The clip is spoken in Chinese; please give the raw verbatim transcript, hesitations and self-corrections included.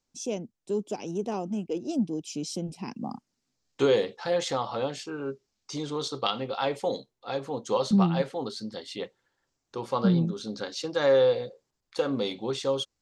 线都转移到那个印度去生产吗？对，他要想好像是听说是把那个 iPhone iPhone 主要是把 iPhone 的生产线都放在印度生产，嗯、现在在美国销售